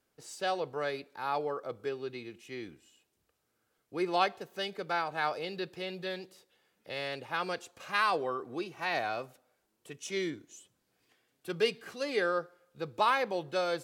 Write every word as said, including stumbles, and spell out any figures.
celebrate our ability to choose. We like to think about how independent and how much power we have to choose. To be clear, the Bible does